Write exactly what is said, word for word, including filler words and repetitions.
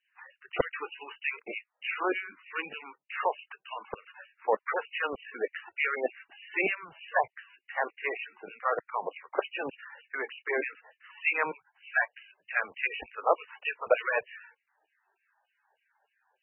The church was hosting a true Freedom Trust conference for Christians who experience same-sex temptations, in inverted commas, for Christians who experience same-sex temptations. And that was the statement I read.